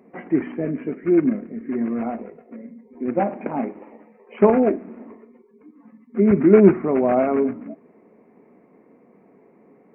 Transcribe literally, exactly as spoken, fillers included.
this sense of humour, if he ever had it. He was that type. So he blew for a while.